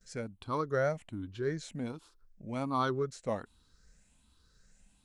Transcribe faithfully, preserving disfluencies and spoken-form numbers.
said telegraph to J. Smith when I would start.